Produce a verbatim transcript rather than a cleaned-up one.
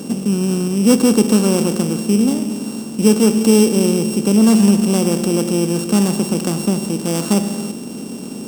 Yo creo que todo es reconducible. Yo creo que eh, si tenemos muy claro que lo que buscamos es el consenso y trabajar